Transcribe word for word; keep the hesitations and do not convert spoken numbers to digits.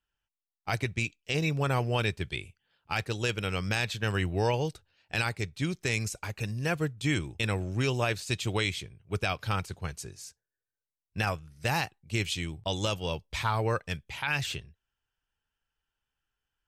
I could be anyone I wanted to be. I could live in an imaginary world, and I could do things I could never do in a real-life situation without consequences. Now that gives you a level of power and passion